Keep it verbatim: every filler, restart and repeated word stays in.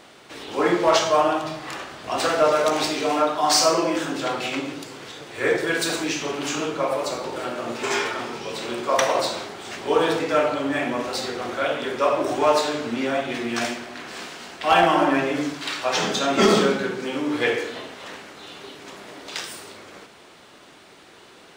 որի պաշտպանը անդրադատական մստիժանակ անսալով իր խնդրանքին հետ վերցեց միջնորդությունը կապված հակոբյանական հետ կապված, որ ես դիտարկում միայն մարդասիրական քայլ և դա ուղղված է միայն և միայն այն ամենայնիվ հաշտության եզրեր գտնելու հետ։